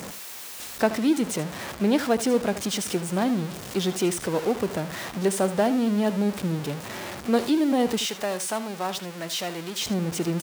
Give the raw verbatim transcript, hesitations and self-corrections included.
Как видите, мне хватило практических знаний и житейского опыта для создания не одной книги, но именно эту считаю самой важной в начале личной материнской